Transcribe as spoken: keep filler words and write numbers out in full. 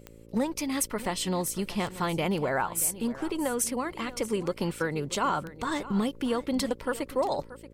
LinkedIn has professionals you can't find anywhere else, including those who aren't actively looking for a new job, but might be open to the perfect role.